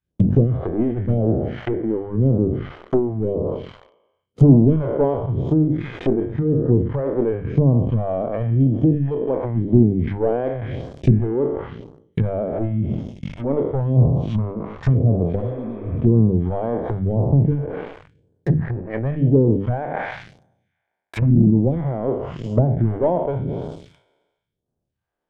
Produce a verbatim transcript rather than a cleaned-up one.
Here's how you'll remember who, uh, who went across the street to the church with President Trump, uh, and he didn't look like he was being dragged to do it. Uh, he went across uh, Trump on the bike during the riots in Washington, and then he goes back to the White House, back to his office,